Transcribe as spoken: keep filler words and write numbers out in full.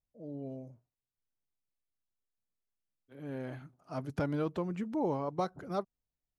O, é, a vitamina eu tomo de boa. A bac- na